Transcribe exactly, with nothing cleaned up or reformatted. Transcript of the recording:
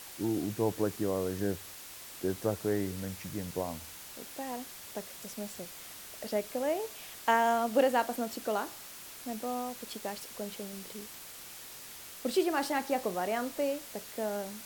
u, u toho pletiva, takže je to takový menší game plán. Super, tak to jsme si řekli. A bude zápas na tři kola? Nebo počítáš s ukončením dřív? Určitě máš nějaké jako varianty, tak